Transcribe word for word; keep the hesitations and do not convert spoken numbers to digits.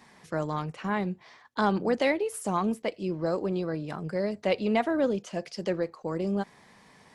for a long time. Um, were there any songs that you wrote when you were younger that you never really took to the recording level?